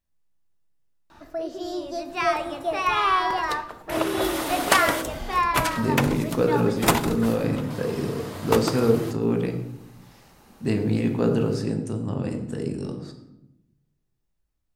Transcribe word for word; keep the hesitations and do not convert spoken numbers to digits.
De mil cuatrocientos noventa y dos, doce de octubre de mil cuatrocientos noventa y dos.